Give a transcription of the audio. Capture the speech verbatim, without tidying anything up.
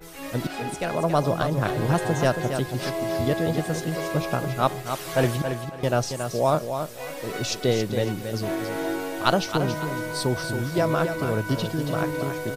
Ähm, ich würde es gerne aber nochmal so einhaken. Du hast das ja tatsächlich studiert, wenn ich jetzt das richtig verstanden habe. Wie mir das vorstellt, wenn, also, war das schon Social Media Marketing oder Digital Marketing?